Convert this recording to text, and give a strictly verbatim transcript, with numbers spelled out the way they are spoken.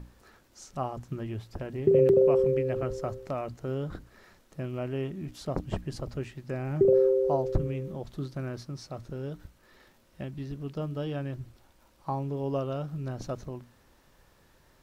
saatında göstərir. İndi baxın bir nəfər satdı artıq. Deməli üç yüz altmış bir Satoshi'dən altı min otuz dənəsini satıb. Yəni bizi buradan da yəni anlıq olaraq nə satıldı?